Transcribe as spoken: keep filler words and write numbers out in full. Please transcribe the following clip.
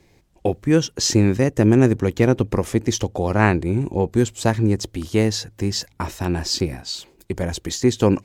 ο οποίος συνδέεται με ένα διπλοκέρατο προφήτη στο Κοράνι, ο οποίος ψάχνει για τις πηγές της αθανασίας. Υπερασπιστής των